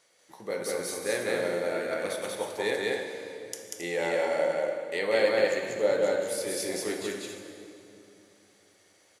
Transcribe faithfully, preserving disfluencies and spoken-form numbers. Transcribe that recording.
Du coup, bah, le sound system, euh, il n'a pas supporté. Et, euh, et ouais, ouais, du coup, bah, c'est mon collectif.